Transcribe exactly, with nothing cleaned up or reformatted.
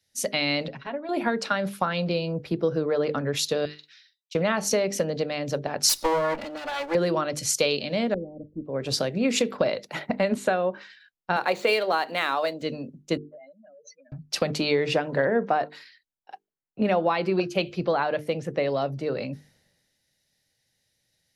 and had a really hard time finding people who really understood gymnastics and the demands of that sport, and that I really wanted to stay in it. A lot of people were just like, you should quit. And so uh, I say it a lot now and didn't, did then. I was, you know, twenty years younger, but you know, why do we take people out of things that they love doing?